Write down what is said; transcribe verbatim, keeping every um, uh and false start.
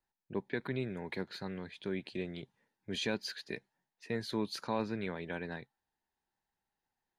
六百人のお客さんの一いきれに、蒸し暑くて、扇子を使わずにはいられない。